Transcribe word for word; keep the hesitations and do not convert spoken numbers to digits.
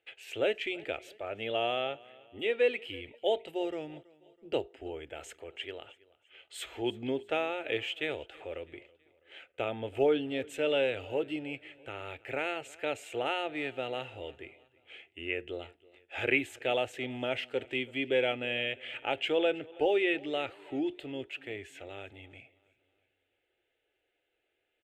Slečinka spanilá neveľkým otvorom do pôjda skočila. Schudnutá ešte od choroby. Tam voľne celé hodiny tá kráska slávievala hody. Jedla, hryskala si maškrty vyberané a čo len pojedla chutnučkej slaniny.